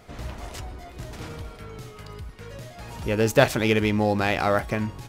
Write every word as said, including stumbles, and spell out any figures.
Yeah, there's definitely going to be more, mate, I reckon.